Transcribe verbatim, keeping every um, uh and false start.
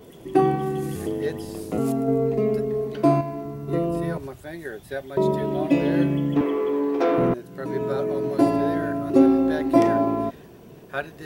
It's, you can see on my finger, it's that much too long there. And it's probably about almost there on the back here. How did this